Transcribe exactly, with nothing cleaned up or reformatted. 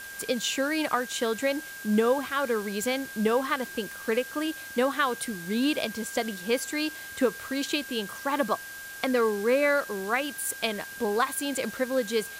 ensuring our children know how to reason, know how to think critically, know how to read and to study history, to appreciate the incredible and the rare rights and blessings and privileges